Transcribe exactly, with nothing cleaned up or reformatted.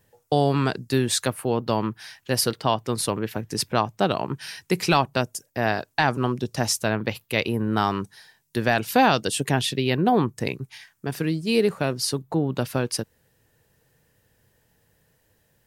om du ska få de resultaten som vi faktiskt pratade om. Det är klart att eh, även om du testar en vecka innan du väl föder så kanske det ger någonting. Men för att ge dig själv så goda förutsättningar